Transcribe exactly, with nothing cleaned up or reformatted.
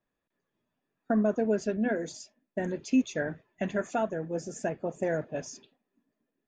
Her mother was a nurse, then a teacher, and her father was a psychotherapist.